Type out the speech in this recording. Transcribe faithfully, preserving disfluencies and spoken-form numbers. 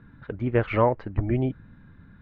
divergente du muni.